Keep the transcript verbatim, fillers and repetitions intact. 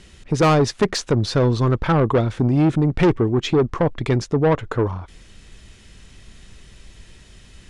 His eyes fixed themselves on a paragraph in the evening paper which he had propped against the water carafe.